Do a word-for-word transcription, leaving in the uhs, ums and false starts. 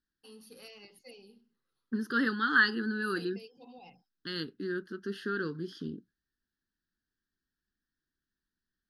Gente, é, sei. Não escorreu uma lágrima no meu Sei olho. bem como é. É, e o Tutu chorou, bichinho.